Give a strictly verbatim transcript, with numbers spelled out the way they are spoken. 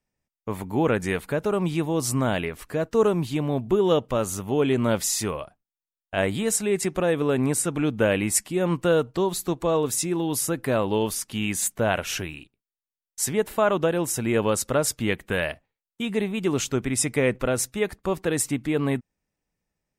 В городе, в котором его знали, в котором ему было позволено все. А если эти правила не соблюдались кем-то, то вступал в силу Соколовский-старший. Свет фар ударил слева, с проспекта. Игорь видел, что пересекает проспект по второстепенной